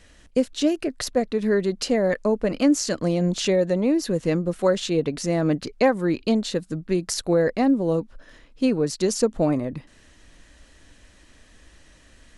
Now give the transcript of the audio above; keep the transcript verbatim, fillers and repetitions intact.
If Jake expected her to tear it open instantly and share the news with him before she had examined every inch of the big square envelope, he was disappointed.